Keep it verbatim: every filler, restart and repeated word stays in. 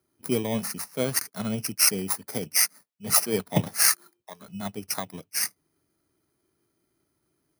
He launched his first animated series for kids, Mystery Apolis, on Nabu tablets.